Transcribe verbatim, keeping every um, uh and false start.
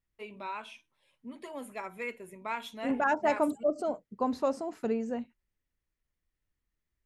embaixo. Não tem umas gavetas embaixo, né? Embaixo Não é é como se assim? fosse um, como se fosse um freezer.